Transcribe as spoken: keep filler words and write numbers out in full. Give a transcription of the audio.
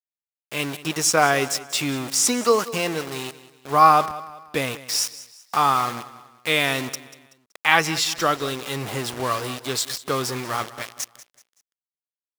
and he decides to single-handedly rob banks. Um, and as he's struggling in his world, he just goes and robs banks.